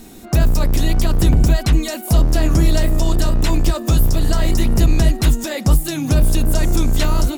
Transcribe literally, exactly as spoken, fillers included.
Wer verklickert im Wetten jetzt, ob dein Real Life oder Bunker, wirst beleidigt im Endeffekt. Was in Rap steht seit fünf Jahren,